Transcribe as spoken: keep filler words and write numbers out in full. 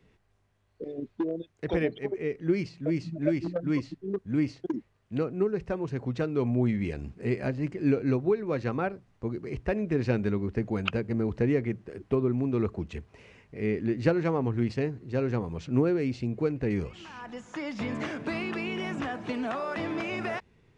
Eh, tiene Espere, eh, eh, Luis, Luis, Luis, Luis, Luis, no, no lo estamos escuchando muy bien, eh, así que lo, lo vuelvo a llamar, porque es tan interesante lo que usted cuenta, que me gustaría que todo el mundo lo escuche. Eh, ya lo llamamos, Luis, ¿eh? Ya lo llamamos, nueve y cincuenta y dos.